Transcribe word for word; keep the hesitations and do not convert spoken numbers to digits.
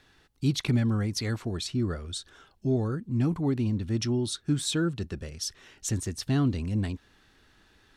Each commemorates Air Force heroes or noteworthy individuals who served at the base since its founding in nineteen